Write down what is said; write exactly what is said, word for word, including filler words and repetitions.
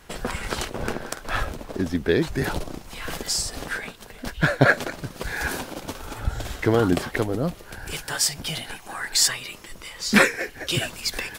Is he big? Yeah. Yeah, this is a great fish. Come on, is he coming up? It doesn't get any more exciting than this. Getting these big